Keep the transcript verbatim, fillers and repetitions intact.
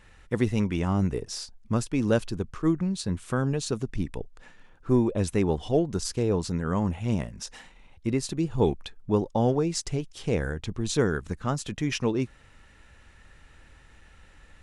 Everything beyond this must be left to the prudence and firmness of the people, who, as they will hold the scales in their own hands, it is to be hoped will always take care to preserve the constitutional equality